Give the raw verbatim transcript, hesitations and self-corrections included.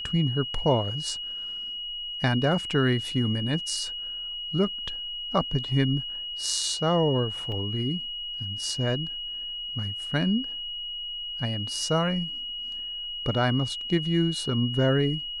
between her paws, and after a few minutes looked up at him sorrowfully and said, "My friend, I am sorry, but I must give you some very